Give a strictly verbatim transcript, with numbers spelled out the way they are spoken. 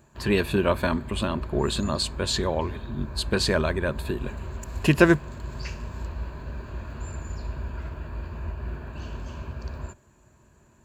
tre, fyra, fem procent går i sina special, speciella gräddfiler. Tittar vi